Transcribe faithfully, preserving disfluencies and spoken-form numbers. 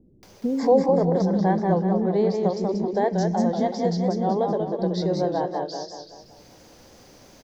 Fou representant del Congrés dels Diputats a l'Agència Espanyola de Protecció de Dades.